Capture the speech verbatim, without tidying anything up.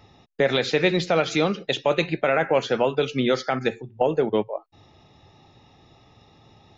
Per les seves instal·lacions es pot equiparar a qualsevol dels millors camps de futbol d'Europa.